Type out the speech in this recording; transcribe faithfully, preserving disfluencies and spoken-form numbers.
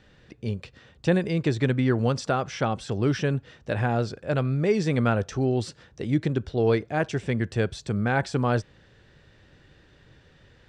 Incorporated. Tenant Incorporated is going to be your one-stop shop solution that has an amazing amount of tools that you can deploy at your fingertips to maximize